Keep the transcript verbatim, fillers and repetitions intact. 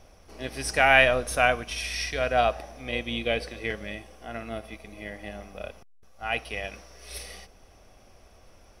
And if this guy outside would shut up, maybe you guys could hear me. I don't know if you can hear him, but I can.